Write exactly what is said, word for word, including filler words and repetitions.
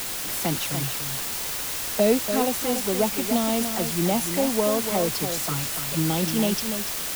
century. Both palaces were recognized as UNESCO World Heritage Sites in nineteen eighty-eight